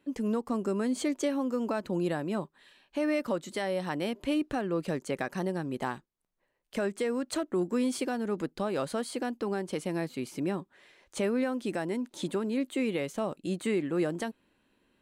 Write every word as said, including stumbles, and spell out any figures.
등록 헌금은 실제 헌금과 동일하며 해외 거주자에 한해 페이팔로 결제가 가능합니다. 결제 후 첫 로그인 시간으로부터 여섯 시간 동안 재생할 수 있으며 재훈련 기간은 기존 일주일에서 이 주일로 연장